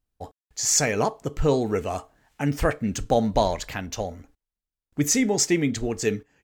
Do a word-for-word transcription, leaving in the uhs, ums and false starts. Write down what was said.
to sail up the Pearl River and threaten to bombard Canton. With Seymour steaming towards him,